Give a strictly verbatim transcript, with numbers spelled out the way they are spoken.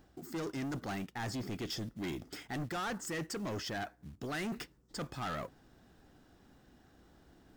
fill in the blank as you think it should read. And God said to Moshe, blank to Paro.